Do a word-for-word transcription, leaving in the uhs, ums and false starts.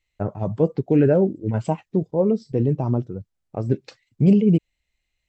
هبطت كل ده ومسحته خالص باللي انت عملته ده. قصدي مين اللي